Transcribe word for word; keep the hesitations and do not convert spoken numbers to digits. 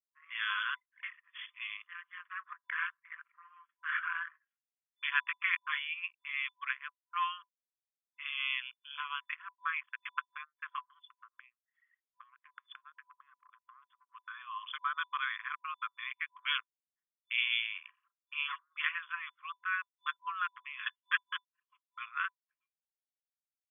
Fíjate que ahí, eh, por ejemplo, el- la bandeja paisa, que es bastante famosa también, ahora que mencionas de comida, porque aprovecho, como te digo, dos semanas para viajar, pero también hay que comer. Y, y un viaje se disfruta más con la comida, ¿verdad?